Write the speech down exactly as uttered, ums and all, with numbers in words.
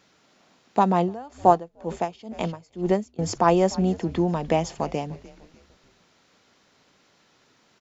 but my love for the profession and my students inspires me to do my best for them